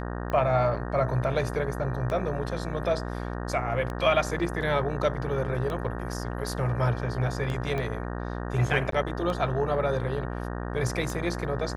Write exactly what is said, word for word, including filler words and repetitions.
para, para contar la historia que están contando. Muchas notas, o sea, a ver, todas las series tienen algún capítulo de relleno porque es, es normal, o sea, si una serie tiene cincuenta Exacto. capítulos, alguno habrá de relleno. Pero es que hay series que notas